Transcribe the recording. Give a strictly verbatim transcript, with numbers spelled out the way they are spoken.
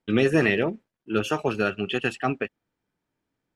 El mes de enero, los ojos de las muchachas campesinas